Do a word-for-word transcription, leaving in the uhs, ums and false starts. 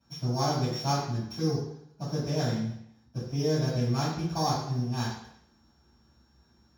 A lot of excitement, too, of the daring, the fear that they might be caught in the act.